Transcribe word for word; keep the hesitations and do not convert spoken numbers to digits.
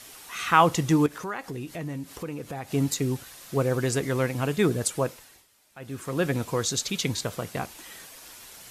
how to do it correctly and then putting it back into whatever it is that you're learning how to do. That's what I do for a living, of course, is teaching stuff like that.